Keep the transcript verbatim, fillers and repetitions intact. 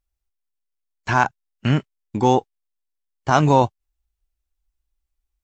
た、ん、ご、単語。